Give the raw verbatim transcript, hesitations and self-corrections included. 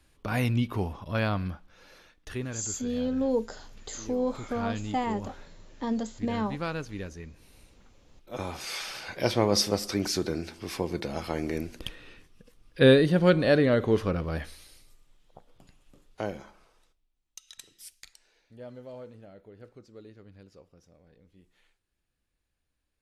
bei Nico, eurem Trainer der Büffelherde. She looked to her sad and smiled. Wie war das Wiedersehen? Oh, erstmal, was, was trinkst du denn, bevor wir da reingehen? Äh, ich habe heute einen Erdinger alkoholfrei dabei. Ah ja. Ja, mir war heute nicht der Alkohol. Ich habe kurz überlegt, ob ich ein helles aufreiße, aber irgendwie...